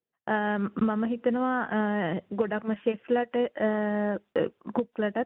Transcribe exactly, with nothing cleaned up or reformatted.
මම හිතනවා ගොඩක්ම ෂෙෆ්ලට කුක්ලට